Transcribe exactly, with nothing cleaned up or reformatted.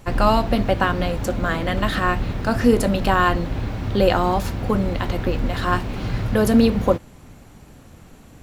ก็เป็นไปตามในจดหมายนั้นนะคะก็คือจะมีการ lay off คุณอัฐกฤษนะคะโดยจะมีผล